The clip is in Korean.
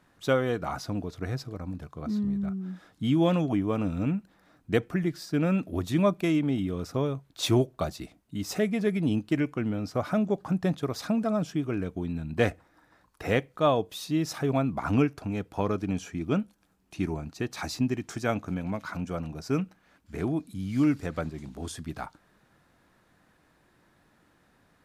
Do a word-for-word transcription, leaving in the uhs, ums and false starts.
입사에 나선 것으로 해석을 하면 될 것 같습니다. 음. 이원우 의원은 넷플릭스는 오징어 게임에 이어서 지옥까지 이 세계적인 인기를 끌면서 한국 콘텐츠로 상당한 수익을 내고 있는데 대가 없이 사용한 망을 통해 벌어들인 수익은 뒤로 한 채 자신들이 투자한 금액만 강조하는 것은 매우 이율배반적인 모습이다.